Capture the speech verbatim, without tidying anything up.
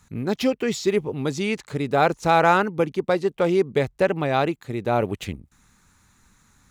نہ چھِو تُہۍ صرف مزید خٔریٖدار ژاران، بلکہ پزِ تۄہہِ بہتر معیارٕکۍ خٔریٖدار وٕچھنۍ۔